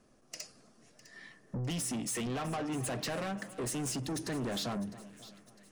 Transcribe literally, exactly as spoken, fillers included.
Bizi zein lan baldintza txarrak ezin zituzten jasan.